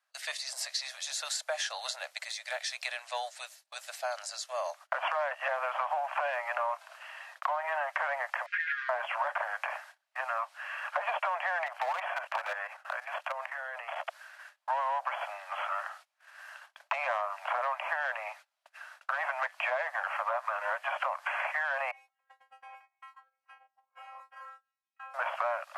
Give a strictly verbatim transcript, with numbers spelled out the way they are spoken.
the fifties and sixties, which is so special, wasn't it? Because you could actually get involved with, with the fans as well. That's right, yeah, there's a whole thing, you know, going in and cutting a computerized record, you know. I just don't hear any voices today. I just don't hear any Roy Orbisons or Dions. I don't hear any, or even Mick Jagger for that matter. I just don't hear any. Miss that.